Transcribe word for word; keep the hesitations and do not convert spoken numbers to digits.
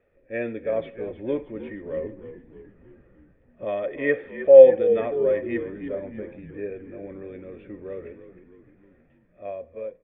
and the Gospel of Luke, which he wrote. Uh, if Paul did not write Hebrews, I don't think he did. No one really knows who wrote it. Uh, but